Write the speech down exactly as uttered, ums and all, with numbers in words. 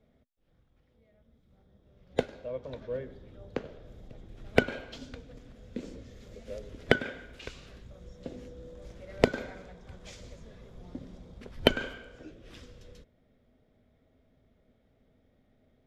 Estaba con los Braves.